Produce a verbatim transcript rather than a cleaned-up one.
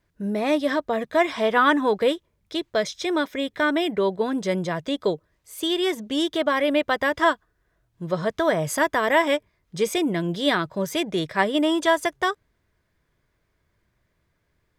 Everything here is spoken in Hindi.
मैं यह पढ़ कर हैरान हो गई कि पश्चिम अफ्रीका में डोगोन जनजाति को सिरियस बी के बारे में पता था। वह तो ऐसा तारा है जिसे नंगी आँखों से देखा ही नहीं जा सकता।